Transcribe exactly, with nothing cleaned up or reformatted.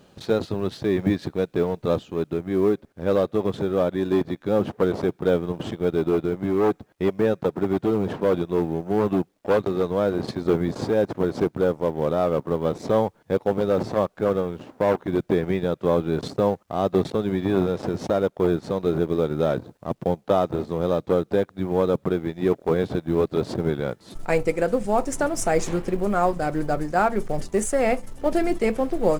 Processo número seis mil e cinquenta e um traço oito de dois mil e oito, relator Conselheiro Ari Leite de Campos, parecer prévio número cinquenta e dois de dois mil e oito, ementa a Prefeitura Municipal de Novo Mundo, contas anuais exercício dois mil e sete, parecer prévio favorável, aprovação, recomendação à Câmara Municipal que determine a atual gestão a adoção de medidas necessárias à correção das irregularidades apontadas no relatório técnico de modo a prevenir a ocorrência de outras semelhantes. A íntegra do voto está no site do Tribunal w w w ponto t c e ponto m t ponto gov